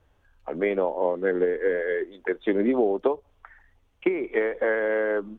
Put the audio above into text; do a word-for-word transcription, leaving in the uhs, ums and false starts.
almeno oh, nelle eh, intenzioni di voto, che eh, eh,